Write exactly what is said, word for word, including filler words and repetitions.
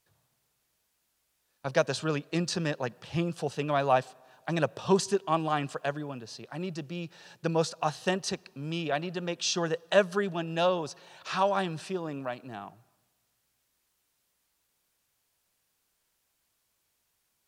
I've got this really intimate, like painful thing in my life. I'm going to post it online for everyone to see. I need to be the most authentic me. I need to make sure that everyone knows how I am feeling right now.